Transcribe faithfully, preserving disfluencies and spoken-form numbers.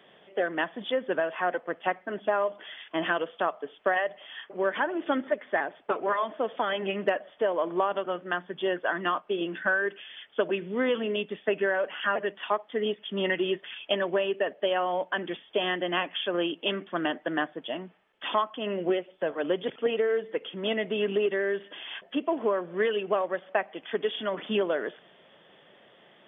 their messages about how to protect themselves and how to stop the spread. We're having some success, but we're also finding that still a lot of those messages are not being heard. So we really need to figure out how to talk to these communities in a way that they'll understand and actually implement the messaging. Talking with the religious leaders, the community leaders, people who are really well-respected, traditional healers,